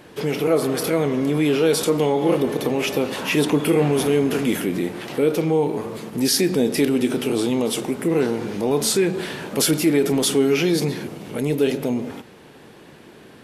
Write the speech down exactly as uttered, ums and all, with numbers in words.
Между разными странами не выезжая с родного города, потому что через культуру мы узнаем других людей. Поэтому действительно те люди, которые занимаются культурой, молодцы, посвятили этому свою жизнь, они дарят нам